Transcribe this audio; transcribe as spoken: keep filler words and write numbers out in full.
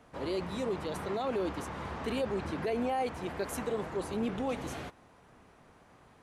Реагируйте, останавливайтесь, требуйте, гоняйте их, как сидоровых коз, и не бойтесь.